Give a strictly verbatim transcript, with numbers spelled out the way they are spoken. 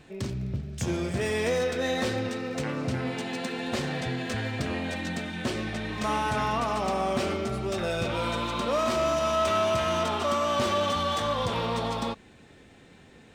To heaven, my arms will ever know.